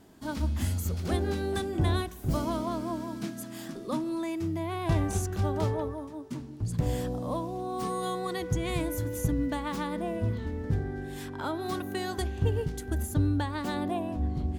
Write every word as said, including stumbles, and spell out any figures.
So when the night falls, loneliness calls. Oh, I wanna dance with somebody. I wanna feel the heat with somebody.